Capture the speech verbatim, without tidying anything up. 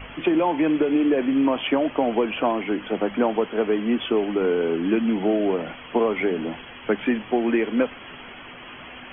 C'est là, on vient de donner l'avis de motion qu'on va le changer. Ça fait que là, on va travailler sur le, le nouveau euh, projet, là. Fait que c'est pour les remettre